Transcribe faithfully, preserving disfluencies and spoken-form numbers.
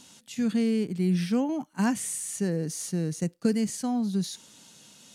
Tuer les gens à ce, ce, cette connaissance de soi.